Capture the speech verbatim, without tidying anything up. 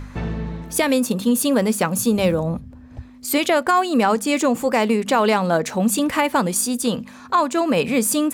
下面请听新闻的详细内容。随着高疫苗接种覆盖率照亮了重新开放的西境，澳洲每日新